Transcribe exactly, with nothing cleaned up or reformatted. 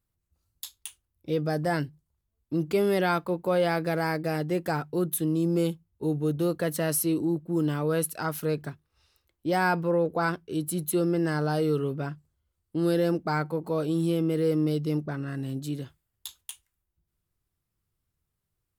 Ibadan, nke nwere akụkọ ya gara aga dịka otu n'ime obodo kachasị ukwuu na West Africa, ya bụrụkwa etiti omenala Yoruba, nwere mkpa akụkọ ihe mere eme dị mkpa na Naịjirịa.